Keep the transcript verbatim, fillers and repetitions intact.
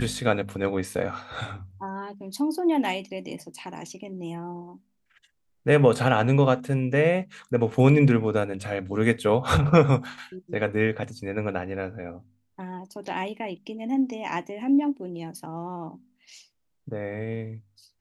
그 시간을 보내고 있어요. 아, 그럼 청소년 아이들에 대해서 잘 아시겠네요. 네, 뭐 잘 아는 것 같은데, 근데 뭐 부모님들보다는 잘 모르겠죠. 음. 제가 늘 같이 지내는 건 아니라서요. 아, 저도 아이가 있기는 한데 아들 한 명뿐이어서 네.